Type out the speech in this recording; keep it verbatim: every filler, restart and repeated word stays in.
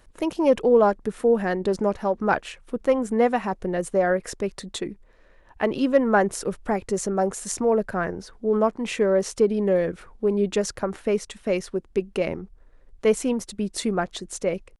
Thinking it all out beforehand does not help much, for things never happen as they are expected to, and even months of practice amongst the smaller kinds will not ensure a steady nerve when you just come face to face with big game. There seems to be too much at stake.